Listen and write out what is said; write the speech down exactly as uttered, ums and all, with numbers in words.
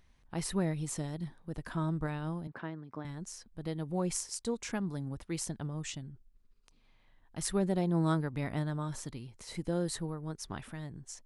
"I swear," he said, with a calm brow and kindly glance, but in a voice still trembling with recent emotion, "I swear that I no longer bear animosity to those who were once my friends.